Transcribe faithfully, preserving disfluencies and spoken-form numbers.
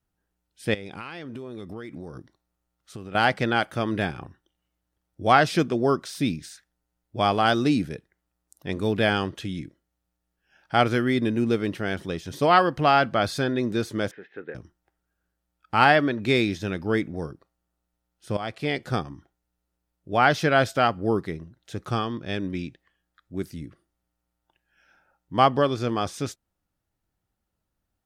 saying, I am doing a great work so that I cannot come down. Why should the work cease while I leave it and go down to you? How does it read in the New Living Translation? So I replied by sending this message to them. I am engaged in a great work, so I can't come. Why should I stop working to come and meet with you? My brothers and my sisters,